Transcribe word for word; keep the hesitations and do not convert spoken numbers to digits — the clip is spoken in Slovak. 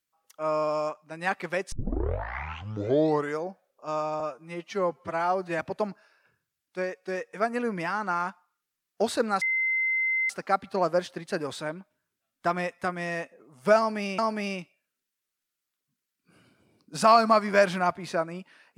uh, na nejaké veci hovoril uh, niečo o pravde a potom to je, to je Evangelium Jána, osemnásta kapitola, verš tridsaťosem. Tam je, tam je veľmi, veľmi zaujímavý verš napísaný.